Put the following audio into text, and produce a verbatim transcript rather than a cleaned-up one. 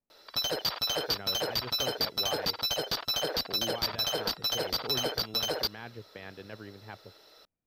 You know, I just don't get why why that's not the case. Or you can lend your Magic Band and never even have to